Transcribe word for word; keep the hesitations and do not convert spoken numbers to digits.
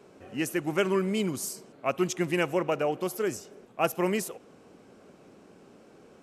Este guvernul minus atunci când vine vorba de autostrăzi. Ați promis